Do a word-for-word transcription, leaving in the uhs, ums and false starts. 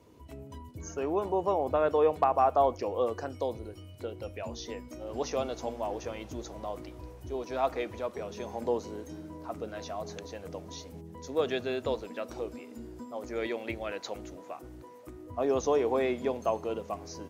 水温部分我大概都用八八到九二，看豆子的 的, 的表现。呃，我喜欢的冲法，我喜欢一注冲到底，就我觉得它可以比较表现红豆丝它本来想要呈现的东西。除非我觉得这只豆子比较特别，那我就会用另外的冲煮法。然后有的时候也会用刀割的方式，